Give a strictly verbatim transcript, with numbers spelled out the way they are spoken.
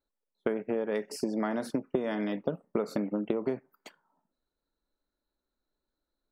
So here x is minus infinity and either plus infinity. Okay.